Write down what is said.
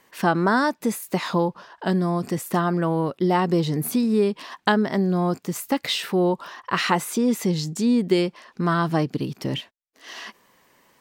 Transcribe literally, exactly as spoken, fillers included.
فما تستحوا أنه تستعملوا لعبة جنسية أم أنه تستكشفوا أحاسيس جديدة مع فايبريتر.